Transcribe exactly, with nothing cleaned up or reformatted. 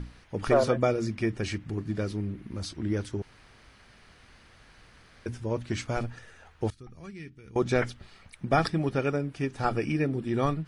خب خیلی سال بعد از اینکه تشریف بردید از اون مسئولیت و اتفاقات کشور افتاد، آقای حجت برخی معتقدند که تغییر مدیران